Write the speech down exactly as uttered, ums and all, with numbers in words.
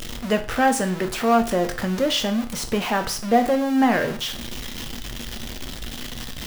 The present betrothed condition is perhaps better than marriage.